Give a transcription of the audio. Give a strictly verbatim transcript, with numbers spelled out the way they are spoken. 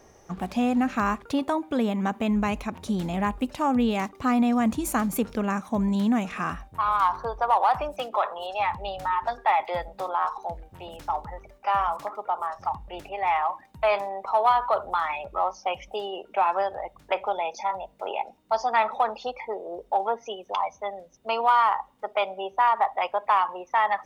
ประเทศนะคะที่ต้องเปลี่ยนมาเป็นใบขับขี่ในรัฐวิกตอเรียภายในวันที่สามสิบตุลาคมนี้หน่อยค่ะค่ะคือจะบอกว่าจริงๆกฎนี้เนี่ยมีมาตั้งแต่เดือนตุลาคมปีสองพันสิบเก้าก็คือประมาณสองปีที่แล้วเป็นเพราะว่ากฎหมาย Road Safety Driver Regulation เนี่ยเปลี่ยนเพราะฉะนั้นคนที่ถือ Overseas License ไม่ว่าจะเป็นวีซ่าแบบใดก็ตามวีซ่านัก